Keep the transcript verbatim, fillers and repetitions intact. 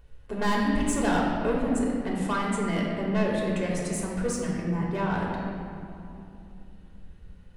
The man who picks it up opens it and finds in it a note addressed to some prisoner in that yard.